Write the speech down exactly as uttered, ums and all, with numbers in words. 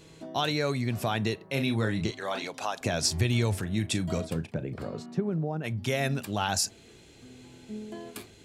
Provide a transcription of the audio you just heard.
Audio, you can find it anywhere you get your audio podcasts. Video for YouTube, go search Betting Pros. Two and one again last